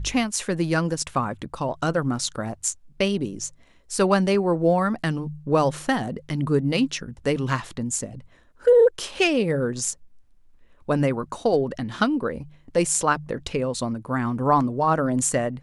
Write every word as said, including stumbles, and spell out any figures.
chance for the youngest five to call other muskrats babies. So when they were warm and well-fed and good-natured, they laughed and said, "Who cares?" When they were cold and hungry, they slapped their tails on the ground or on the water and said,